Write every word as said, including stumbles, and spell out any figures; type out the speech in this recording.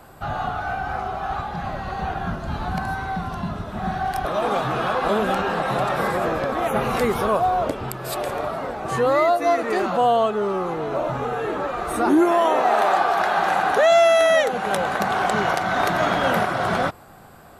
صحيت روح شوف البالو صح